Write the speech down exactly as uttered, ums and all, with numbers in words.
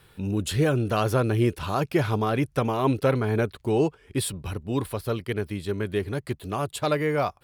مجھے اندازہ نہیں تھا کہ ہماری تمام تر محنت کو اس بھرپور فصل کے نتیجے میں دیکھنا کتنا اچھا لگے گا۔